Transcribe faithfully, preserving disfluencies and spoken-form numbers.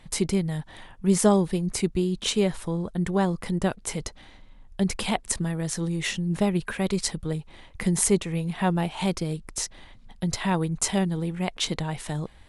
to dinner, resolving to be cheerful and well conducted, and kept my resolution very creditably, considering how my head ached and how internally wretched I felt.